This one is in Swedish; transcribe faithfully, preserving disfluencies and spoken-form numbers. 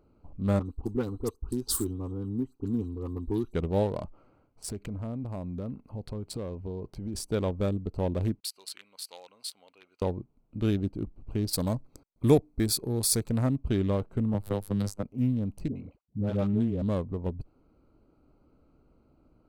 Men problemet är att prisskillnaden är mycket mindre än den brukade vara. Second hand-handeln har tagits över till viss del av välbetalda hipsters i innerstaden som har drivit, av, drivit upp priserna. Loppis och second hand-prylar kunde man få för nästan ingenting medan nya möbler var